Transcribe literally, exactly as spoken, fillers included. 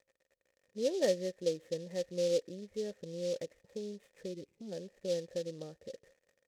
New legislation has made it easier for new exchange-traded funds to enter the market.